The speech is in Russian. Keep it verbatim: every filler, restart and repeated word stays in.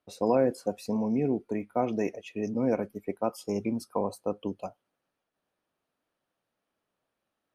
посылается всему миру при каждой очередной ратификации Римского статута.